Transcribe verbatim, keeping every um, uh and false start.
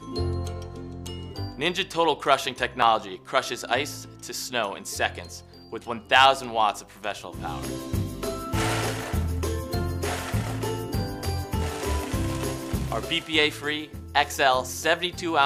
Ninja Total Crushing technology crushes ice to snow in seconds with one thousand watts of professional power. Our B P A-free X L seventy-two ounce